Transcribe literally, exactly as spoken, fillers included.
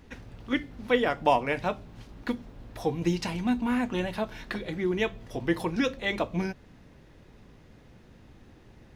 ไม่อยากบอกเลยครับคือผมดีใจมากๆเลยนะครับคือไอวิวเนี่ยผมเป็นคนเลือกเองกับมือ